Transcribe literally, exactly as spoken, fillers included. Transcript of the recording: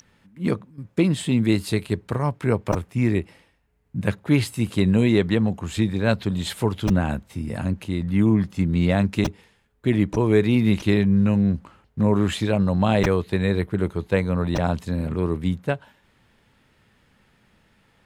Io penso invece che proprio a partire da questi che noi abbiamo considerato gli sfortunati, anche gli ultimi, anche quelli poverini che non, non riusciranno mai a ottenere quello che ottengono gli altri nella loro vita,